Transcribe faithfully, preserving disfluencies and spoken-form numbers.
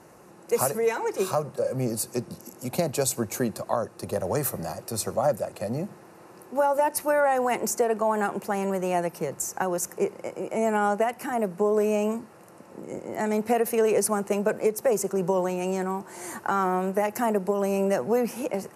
It's how, reality. How, I mean, it's, it, you can't just retreat to art to get away from that, to survive that, can you? Well, that's where I went instead of going out and playing with the other kids. I was, it, you know, that kind of bullying. I mean, pedophilia is one thing, but it's basically bullying, you know. Um, that kind of bullying that we,